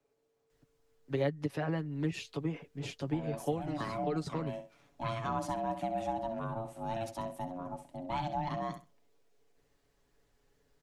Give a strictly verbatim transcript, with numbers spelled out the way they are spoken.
بجد فعلا مش طبيعي، مش طبيعي بس خالص يعني خالص خالص. يعني يعني اه مثلا مايكل بي جوردن معروف، وإنستاين فيلم معروف، الباقي دول انا